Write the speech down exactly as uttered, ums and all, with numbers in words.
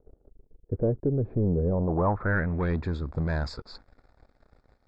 Effective machinery on the welfare and wages of the masses.